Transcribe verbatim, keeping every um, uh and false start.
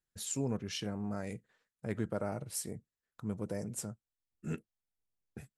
Nessuno riuscirà mai a equipararsi come potenza.